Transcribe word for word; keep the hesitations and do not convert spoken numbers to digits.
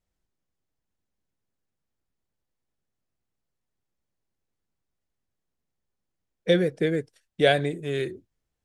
Evet, evet. Yani